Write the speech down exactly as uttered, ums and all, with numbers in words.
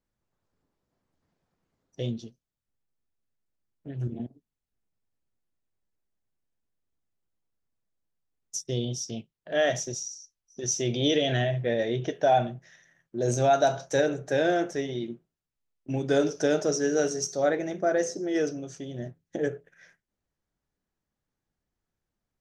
Entendi. Uhum. Sim, sim. É, se, se seguirem, né? É aí que tá, né? Eles vão adaptando tanto e mudando tanto, às vezes, as histórias que nem parece mesmo no fim, né?